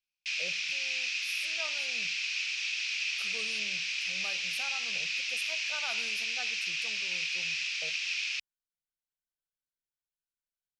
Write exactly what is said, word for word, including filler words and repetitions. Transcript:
없으면은 그거는 정말 '이 사람은 어떻게 살까?'라는 생각이 들 정도로 좀 없